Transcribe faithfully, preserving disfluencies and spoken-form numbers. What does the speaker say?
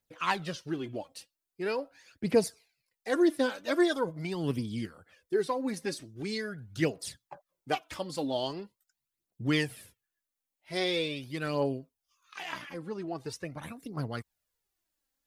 I just really want, you know, because everything, every other meal of the year, there's always this weird guilt that comes along with, hey, you know, I, I really want this thing, but I don't think my wife